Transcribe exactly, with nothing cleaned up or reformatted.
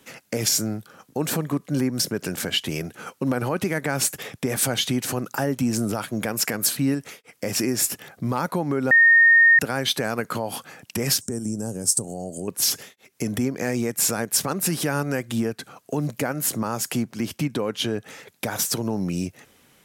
Essen und von guten Lebensmitteln verstehen. Und mein heutiger Gast, der versteht von all diesen Sachen ganz, ganz viel. Es ist Marco Müller, Drei-Sterne-Koch des Berliner Restaurant Rutz, in dem er jetzt seit zwanzig Jahren agiert und ganz maßgeblich die deutsche Gastronomie